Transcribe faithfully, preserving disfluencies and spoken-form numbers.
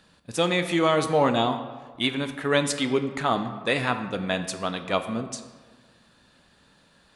It's only a few hours more now. Even if Kerensky wouldn't come, they haven't the men to run a government.